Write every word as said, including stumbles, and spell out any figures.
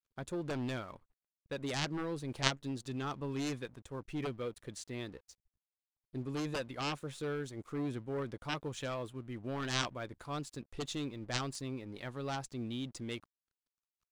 I told them no, that the admirals and captains did not believe that the torpedo boats could stand it, and believed that the officers and crews aboard the cockle shells would be worn out by the constant pitching and bouncing and the everlasting need to make